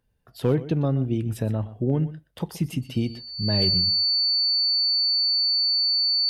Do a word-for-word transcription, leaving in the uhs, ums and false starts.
sollte man wegen seiner hohen Toxizität meiden.